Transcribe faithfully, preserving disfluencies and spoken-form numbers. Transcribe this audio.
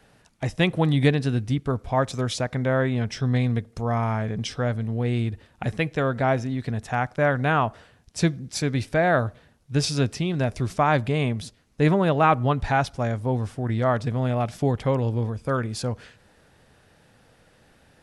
I think when you get into the deeper parts of their secondary, you know, Trumaine McBride and Trevin Wade, I think there are guys that you can attack there. Now, to to be fair, this is a team that through five games, they've only allowed one pass play of over forty yards. They've only allowed four total of over thirty. So